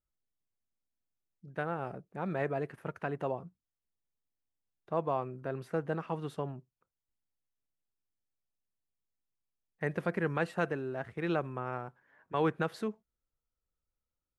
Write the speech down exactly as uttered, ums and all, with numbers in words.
ده انا يا عم عيب عليك، اتفرجت عليه طبعا. طبعا ده المسلسل ده انا حافظه صم. يعني انت فاكر المشهد الاخير لما موت نفسه؟